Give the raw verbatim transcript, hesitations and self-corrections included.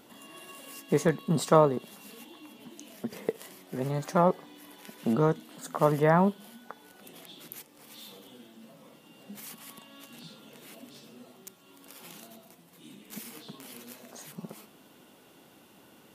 you should install it. Okay, when you install, go scroll down.